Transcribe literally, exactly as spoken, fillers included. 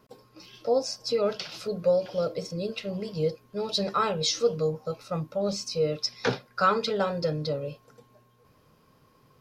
Portstewart Football Club is an intermediate Northern Irish football club from Portstewart, County Londonderry.